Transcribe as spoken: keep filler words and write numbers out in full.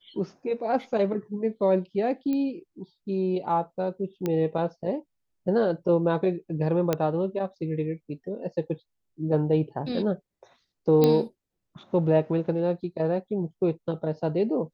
उसके पास cyber team ने call किया कि कि आपका कुछ मेरे पास है है ना, तो मैं आपके घर में बता दूंगा कि आप सिगरेट विगरेट पीते हो, ऐसे कुछ गंदा ही था, है हम्म। ना। तो हम्म। उसको ब्लैकमेल करने लगा कि कह रहा है कि मुझको इतना पैसा दे दो,